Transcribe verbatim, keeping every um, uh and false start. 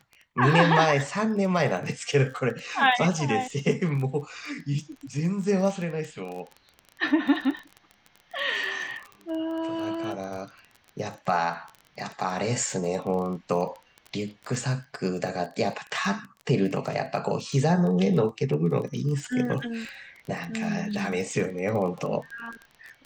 にねんまえ、さんねんまえなんですけど、これ、はいマジではい。せもうい全然忘れないですよ。だかあら、やっぱ、やっぱあれっすね、ほんと。リュックサックだから、やっぱ立ってるとか、やっぱこう、膝の上乗っけとくのがいいんすーうんけど、うんなんかダうん。メっすよね、ほんと。